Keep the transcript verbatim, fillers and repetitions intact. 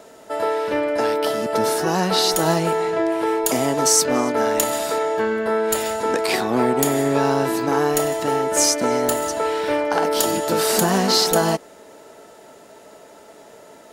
I keep a flashlight and a small knife in the corner of my bedstand. I keep a flashlight.